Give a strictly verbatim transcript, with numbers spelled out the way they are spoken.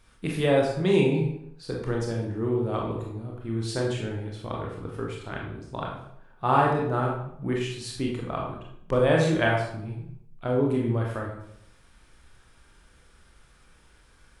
"If you ask me," said Prince Andrew without looking up. He was censuring his father for the first time in his life. "I did not wish to speak about it. But as you ask me, I will give you my frank